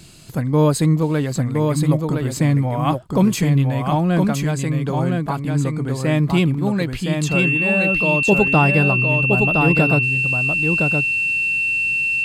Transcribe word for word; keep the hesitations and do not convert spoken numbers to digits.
份嗰個升幅咧有成零點六個 percent 喎，咁全年嚟講咧更加升到八點六個 percent 添。如果你撇除呢一個波幅大嘅能源同埋物料價格同埋物料價格。